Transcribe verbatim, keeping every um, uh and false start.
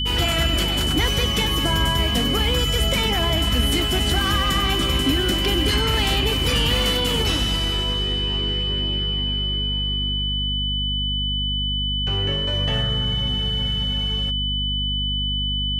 Nothing gets by the way to stay alive, 'cause if you try, you can do anything.